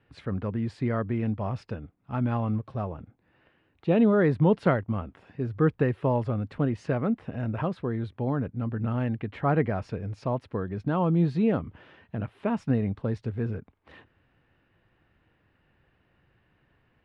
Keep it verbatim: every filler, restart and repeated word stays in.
From W C R B in Boston, I'm Alan McClellan. January is Mozart month. His birthday falls on the twenty-seventh, and the house where he was born at number nine Getreidegasse in Salzburg is now a museum and a fascinating place to visit.